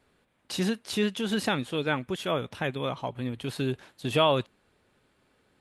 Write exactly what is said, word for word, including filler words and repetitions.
其实其实就是像你说的这样，不需要有太多的好朋友，就是只需要